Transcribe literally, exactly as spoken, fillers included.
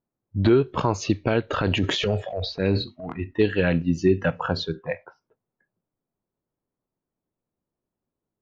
Deux principales traductions françaises ont été réalisées d'après ce texte.